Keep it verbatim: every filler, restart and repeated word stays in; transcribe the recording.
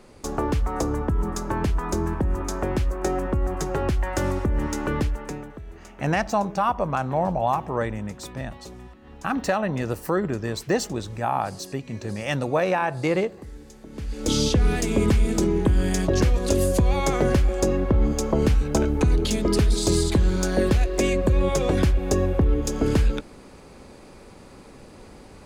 And that's on top of my normal operating expense. I'm telling you the fruit of this. This was God speaking to me. And the way I did it,